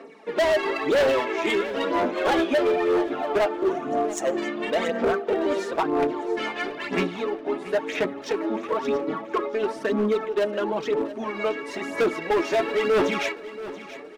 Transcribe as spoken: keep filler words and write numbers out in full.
Bejeżina jędra ulice mera ozwa. Výrobu ze všech břehů tvoříš, utopil se někde na moři, v půlnoci se z moře vynoříš.